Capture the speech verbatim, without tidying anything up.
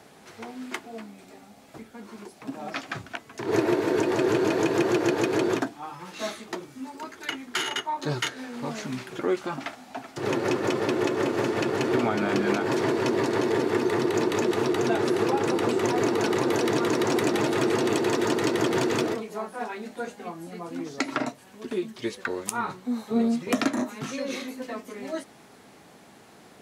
Помню, помню, да. Приходили с тобой. Ага, сейчас секунду. Ну вот пока так, вот, в общем, тройка. Нормальная длина. Они точно вам не могли. Три, три с половиной. А, то есть,